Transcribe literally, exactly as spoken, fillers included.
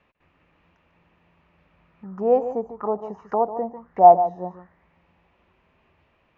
десять про частоты пять же